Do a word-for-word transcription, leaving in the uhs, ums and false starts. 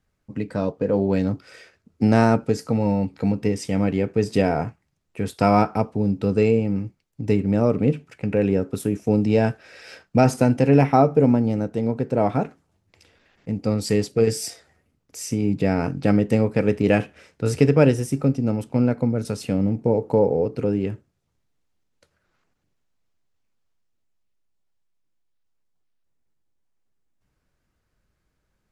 complicado, pero bueno, nada, pues como, como te decía María, pues ya yo estaba a punto de, de irme a dormir, porque en realidad pues hoy fue un día bastante relajado, pero mañana tengo que trabajar, entonces pues sí, ya, ya me tengo que retirar. Entonces, ¿qué te parece si continuamos con la conversación un poco otro día?